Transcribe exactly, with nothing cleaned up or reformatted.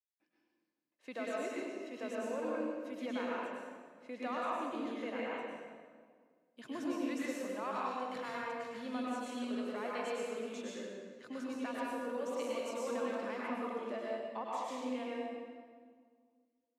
Für das Heute, für das Morgen, für die Welt. Für das bin ich bereit. Ich muss nicht wissen von Nachhaltigkeit, Klimaziel oder Fridays for Future. Ich muss nicht wissen von grossen Emotionen und Geheimfavoriten, Abstimmungen.